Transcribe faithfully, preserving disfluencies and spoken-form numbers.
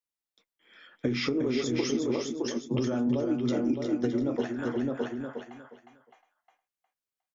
Això només és possible durant la mitjanit de lluna plena.